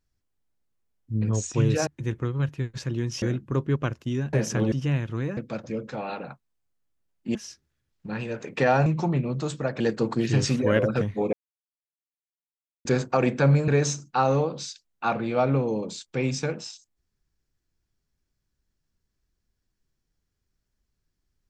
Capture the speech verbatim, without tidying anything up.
No Silla pues del propio partido salió en silla del propio partido, de salió en ruedas, silla de ruedas. el partido acabara. Y imagínate, quedan cinco minutos para que le tocó irse en Qué silla de ruedas al fuerte. pobre. Entonces, ahorita mismo tres a dos arriba los Pacers.